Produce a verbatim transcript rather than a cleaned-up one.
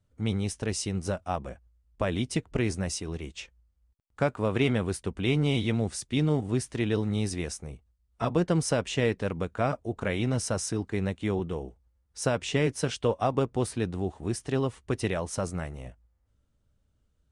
министра Синдзо Абе, политик произносил речь. Как во время выступления ему в спину выстрелил неизвестный. Об этом сообщает эр бэ ка Украина со ссылкой на Кьоудоу. Сообщается, что Абе после двух выстрелов потерял сознание.